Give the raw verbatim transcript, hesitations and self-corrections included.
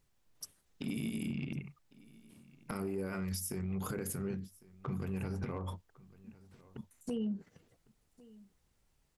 y había este, mujeres también, compañeras de trabajo. Sí,